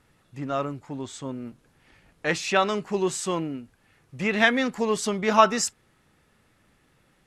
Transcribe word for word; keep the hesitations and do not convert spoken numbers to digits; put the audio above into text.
dinarın kulusun, eşyanın kulusun, dirhemin kulusun. Bir hadis